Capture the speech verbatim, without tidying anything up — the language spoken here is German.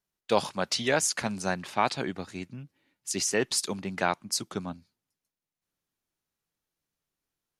Doch Matthias kann seinen Vater überreden, sich selbst um den Garten zu kümmern.